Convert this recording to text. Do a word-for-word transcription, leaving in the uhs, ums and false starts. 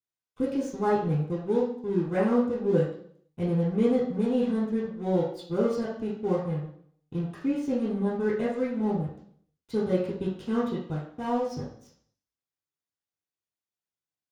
Quick as lightning the wolf flew round the wood, and in a minute many hundred wolves rose up before him, increasing in number every moment, till they could be counted by thousands.